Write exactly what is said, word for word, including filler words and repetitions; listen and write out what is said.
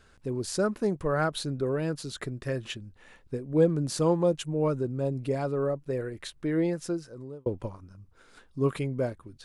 There was something perhaps in Dorance's contention that women so much more than men gather up their experiences and live upon them, looking backwards.